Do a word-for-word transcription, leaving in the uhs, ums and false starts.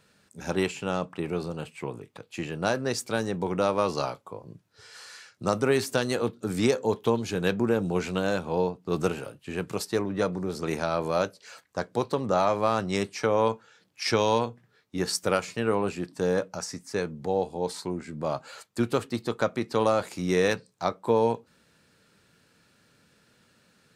hriešná prirodzenosť človeka. Čiže na jednej strane Boh dáva zákon, na druhej strane vie o tom, že nebude možné ho dodržať. Čiže proste ľudia budú zlyhávať, tak potom dáva niečo, čo je strašne dôležité, a sice bohoslužba. Tuto v týchto kapitolách je ako